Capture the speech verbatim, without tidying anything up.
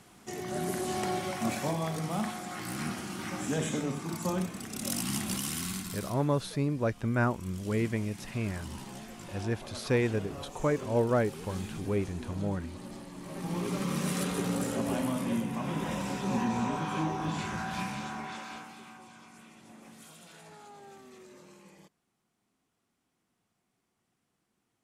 It almost seemed like the mountain waving its hand, as if to say that it was quite all right for him to wait until morning.